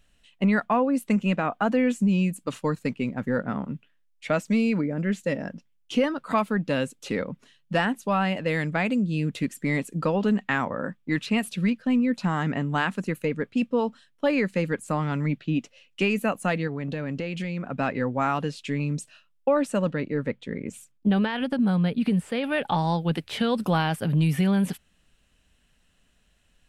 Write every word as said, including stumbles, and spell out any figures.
And you're always thinking about others' needs before thinking of your own. Trust me, we understand. Kim Crawford does too. That's why they're inviting you to experience Golden Hour, your chance to reclaim your time and laugh with your favorite people, play your favorite song on repeat, gaze outside your window and daydream about your wildest dreams, or celebrate your victories. No matter the moment, you can savor it all with a chilled glass of New Zealand's